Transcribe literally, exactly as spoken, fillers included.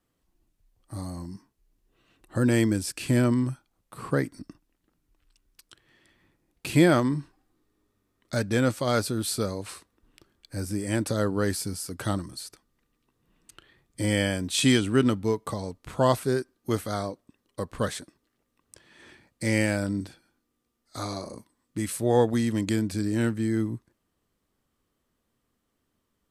Um, her name is Kim Creighton. Kim identifies herself as the anti-racist economist. And she has written a book called Profit Without Oppression. And uh, before we even get into the interview,